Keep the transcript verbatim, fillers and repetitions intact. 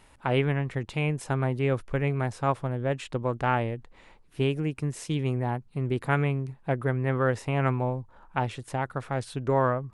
I even entertained some idea of putting myself on a vegetable diet, vaguely conceiving that, in becoming a graminivorous animal, I should sacrifice to Dora,